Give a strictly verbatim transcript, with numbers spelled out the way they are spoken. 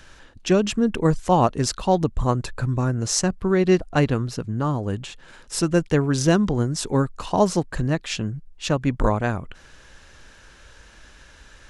Judgment or thought is called upon to combine the separated items of knowledge so that their resemblance or causal connection shall be brought out.